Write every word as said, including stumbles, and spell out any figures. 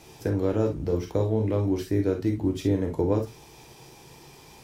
Irten gara dauzkagun lan guztietatik gutxieneko bat